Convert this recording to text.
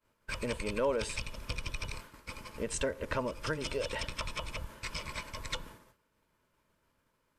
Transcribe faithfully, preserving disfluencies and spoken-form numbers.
And if you notice, it's starting to come up pretty good.